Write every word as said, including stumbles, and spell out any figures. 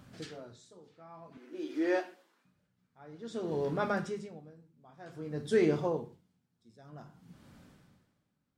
这个受膏与立约啊，也就是我慢慢接近我们马太福音的最后几章了。